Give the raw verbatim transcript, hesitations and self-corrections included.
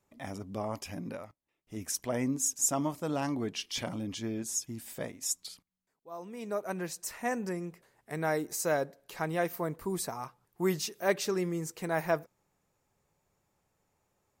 as a bartender. He explains some of the language challenges he faced. Well, me not understanding, and I said, "Kan jij få en pusa?" which actually means, "Can I have